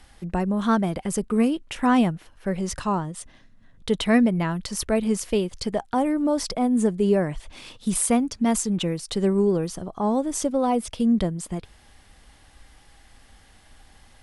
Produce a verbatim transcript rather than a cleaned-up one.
by Muhammad as a great triumph for his cause. Determined now to spread his faith to the uttermost ends of the earth, he sent messengers to the rulers of all the civilized kingdoms that